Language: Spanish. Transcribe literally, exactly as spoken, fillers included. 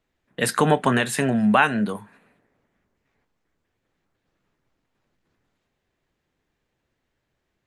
Es como ponerse en un bando.